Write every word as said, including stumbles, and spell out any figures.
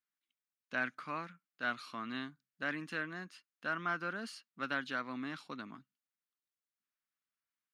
در کار، در خانه، در اینترنت، در مدارس و در جوامع خودمان.